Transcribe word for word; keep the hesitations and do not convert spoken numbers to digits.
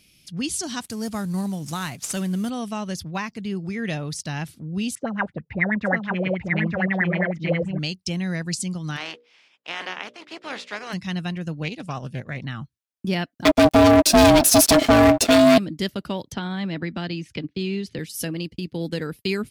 we still have to live our normal lives. So in the middle of all this wackadoo weirdo stuff, we still have to parent our kids, make dinner every single night. And uh, I think people are struggling kind of under the weight of all of it right now. Yep. It's just a hard time, difficult time. Everybody's confused. There's so many people that are fearful.